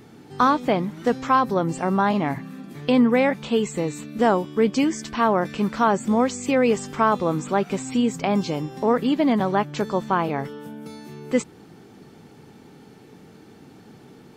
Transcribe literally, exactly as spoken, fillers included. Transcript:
Often, the problems are minor. In rare cases, though, reduced power can cause more serious problems like a seized engine, or even an electrical fire.